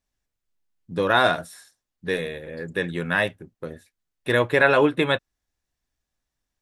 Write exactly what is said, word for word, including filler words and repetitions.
doradas de, del United, pues. Creo que era la última.